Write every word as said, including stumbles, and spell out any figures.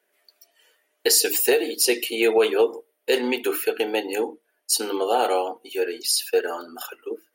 Asebter yettak-iyi wayeḍ almi d-ufiɣ iman-iw ttnemḍareɣ gar yisefra n Mexluf.